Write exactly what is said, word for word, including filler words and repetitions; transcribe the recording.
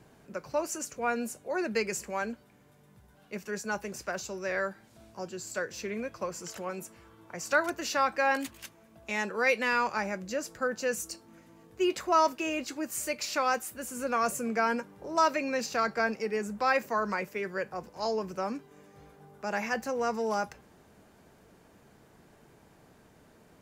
the closest ones or the biggest one. If there's nothing special there, I'll just start shooting the closest ones. I start with the shotgun, and right now I have just purchased the twelve gauge with six shots. This is an awesome gun. Loving this shotgun. It is by far my favorite of all of them, but I had to level up